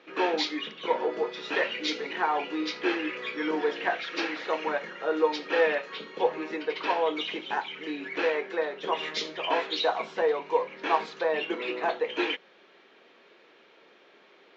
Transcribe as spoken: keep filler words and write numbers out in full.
Goal, you just gotta watch your steps, living how we do. You'll always catch me somewhere along there. Bottoms in the car looking at me, glare, glare. Trust me to ask me that, I'll say I've got enough spare. Looking at the ink.